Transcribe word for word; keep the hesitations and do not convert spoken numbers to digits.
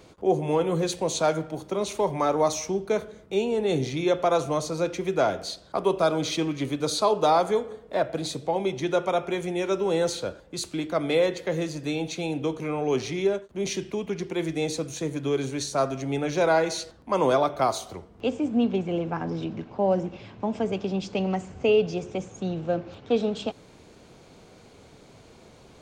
hormônio responsável por transformar o açúcar em energia para as nossas atividades. Adotar um estilo de vida saudável é a principal medida para prevenir a doença, explica a médica residente em endocrinologia do Instituto de Previdência dos Servidores do Estado de Minas Gerais, Manuela Castro. Esses níveis elevados de glicose vão fazer que a gente tenha uma sede excessiva, que a gente